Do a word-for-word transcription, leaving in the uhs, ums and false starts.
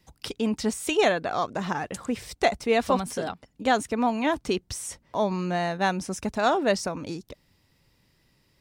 och intresserade av det här skiftet. Vi har fått ganska många tips om vem som ska ta över som ICA.